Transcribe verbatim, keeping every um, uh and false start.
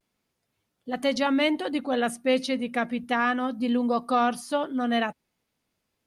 L'atteggiamento di quella specie di capitano di lungo corso non era